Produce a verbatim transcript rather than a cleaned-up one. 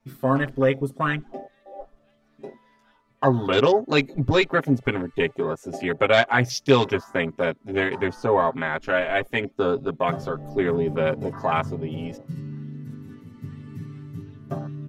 fun if Blake was playing? A little. Like, Blake Griffin's been ridiculous this year, but I, I still just think that they're they're so outmatched. I, I think the, the Bucks are clearly the, the class of the East.